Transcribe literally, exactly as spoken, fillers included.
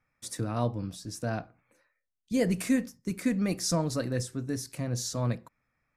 two albums is that, yeah, they could they could make songs like this with this kind of sonic